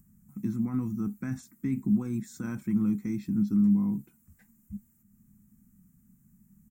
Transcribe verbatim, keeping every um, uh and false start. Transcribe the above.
is one of the best big wave surfing locations in the world.